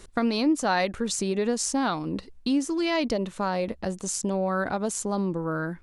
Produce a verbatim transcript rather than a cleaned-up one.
From the inside proceeded a sound, easily identified as the snore of a slumberer.